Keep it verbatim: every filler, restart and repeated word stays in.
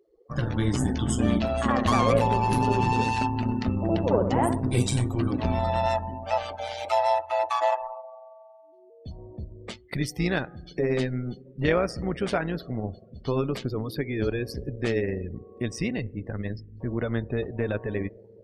A través de tus oídos. A través de tus oídos. Un podcast hecho en Colombia. Cristina, eh, llevas muchos años, como todos los que somos seguidores del cine y también seguramente de la televisión,